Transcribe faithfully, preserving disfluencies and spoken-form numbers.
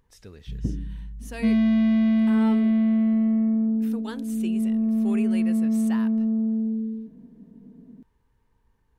It's delicious. So um, for one season, forty litres of sap